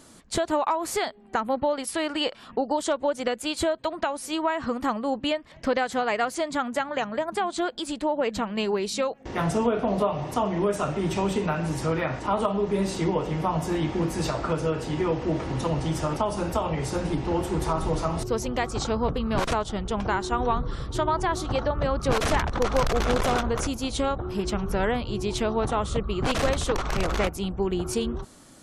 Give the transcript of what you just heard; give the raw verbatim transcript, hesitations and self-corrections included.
车头凹陷，挡风玻璃碎裂，无辜受波及的机车东倒西歪，横躺路边。拖吊车来到现场，将两辆轿车一起拖回场内维修。两车未碰撞，少女未闪避邱姓男子车辆，擦撞路边熄火停放之一部自小客车及六部普重机车，造成少女身体多处擦挫伤。所幸该起车祸并没有造成重大伤亡，双方驾驶也都没有酒驾。不过无辜遭殃的汽机车赔偿责任以及车祸肇事比例归属，还有待进一步厘清。